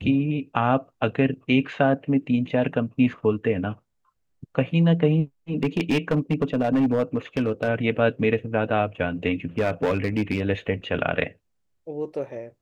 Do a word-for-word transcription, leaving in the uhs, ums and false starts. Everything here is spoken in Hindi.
कि आप अगर एक साथ में तीन चार कंपनीज खोलते हैं ना, कहीं ना कहीं देखिए एक कंपनी को चलाना ही बहुत मुश्किल होता है, और ये बात मेरे से ज्यादा आप जानते हैं क्योंकि आप ऑलरेडी रियल एस्टेट चला रहे हैं। वो तो है।